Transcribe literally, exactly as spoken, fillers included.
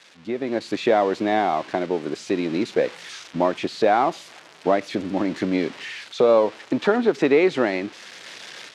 Giving us the showers now, kind of over the city in the East Bay, marches south right through the morning commute. So in terms of today's rain,